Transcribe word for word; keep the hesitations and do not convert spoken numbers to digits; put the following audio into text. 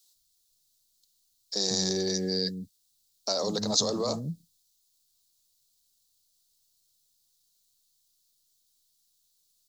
إيه اقول لك انا سؤال بقى.